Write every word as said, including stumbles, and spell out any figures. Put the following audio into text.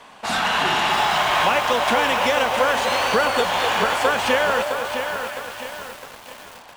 Michael trying to get a fresh breath of fresh air.